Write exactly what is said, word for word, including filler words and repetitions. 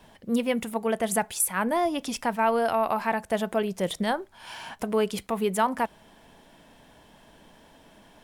Nie wiem, czy w ogóle też zapisane jakieś kawały o, o charakterze politycznym. To były jakieś powiedzonka.